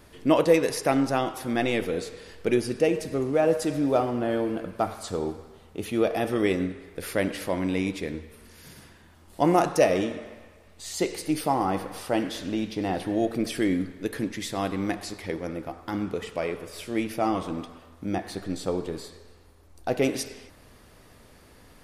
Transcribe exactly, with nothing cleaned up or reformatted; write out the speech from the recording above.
Not a day that stands out for many of us, but it was a date of a relatively well-known battle, if you were ever in the French Foreign Legion. On that day, sixty-five French legionnaires were walking through the countryside in Mexico when they got ambushed by over three thousand Mexican soldiers. Against